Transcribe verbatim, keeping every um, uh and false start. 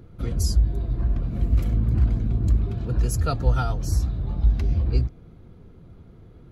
with this couple house. It